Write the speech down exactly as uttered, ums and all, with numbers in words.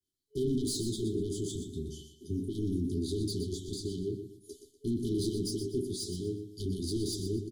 onde senso del nostro settore, including intelligenza artificiale, intelligenza artificiale, energia